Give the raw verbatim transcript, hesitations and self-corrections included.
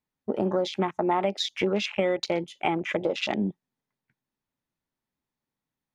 English, Mathematics, Jewish Heritage and Tradition.